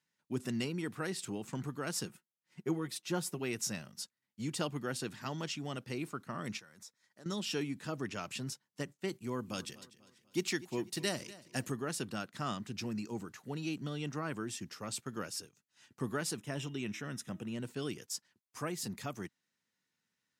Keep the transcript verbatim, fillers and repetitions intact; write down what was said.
with the Name Your Price tool from Progressive. It works just the way it sounds. You tell Progressive how much you want to pay for car insurance, and they'll show you coverage options that fit your budget. Get your quote today at Progressive dot com to join the over twenty-eight million drivers who trust Progressive. Progressive Casualty Insurance Company and Affiliates. Price and coverage.